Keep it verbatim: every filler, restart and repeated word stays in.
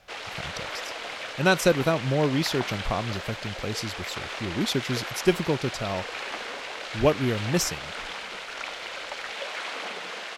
contexts. And that said, without more research on problems affecting places with sort of fewer researchers, it's difficult to tell what we are missing